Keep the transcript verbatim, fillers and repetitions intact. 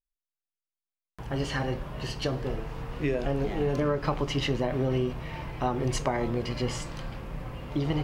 I just had to just jump in. Yeah. And yeah. you know, there were a couple teachers that really um, inspired me to just, even